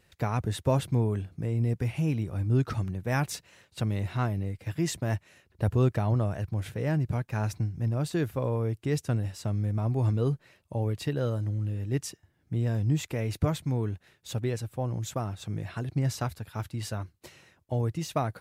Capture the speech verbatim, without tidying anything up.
Skarpe spørgsmål med en behagelig og imødekommende vært, som har en karisma, der både gavner atmosfæren i podcasten, men også for gæsterne, som Mambo har med, og tillader nogle lidt mere nysgerrige spørgsmål, så vi altså får nogle svar, som har lidt mere saft og kraft i sig. Og de svar